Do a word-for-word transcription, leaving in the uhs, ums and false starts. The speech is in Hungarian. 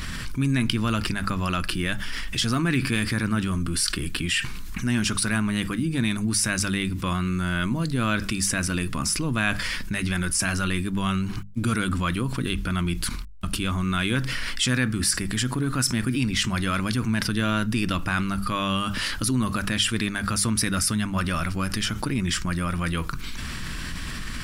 Mindenki valakinek a valakie, és az amerikaiak erre nagyon büszkék is. Nagyon sokszor elmondják, hogy igen, én húsz százalékban magyar, tíz százalékban szlovák, negyvenöt százalékban görög vagyok, vagy éppen amit aki ahonnan jött, és erre büszkék, és akkor ők azt mondják, hogy én is magyar vagyok, mert hogy a dédapámnak, a, az unokatestvérének a szomszédasszonya magyar volt, és akkor én is magyar vagyok.